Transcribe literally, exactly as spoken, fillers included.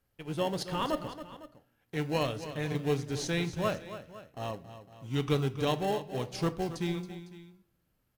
It was almost comical. It was, and it was the same play. Uh, you're going to double or triple team